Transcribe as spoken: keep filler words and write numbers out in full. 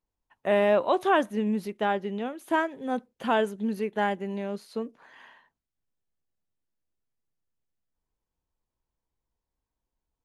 Ee, o tarz bir müzikler dinliyorum. Sen ne tarz müzikler dinliyorsun?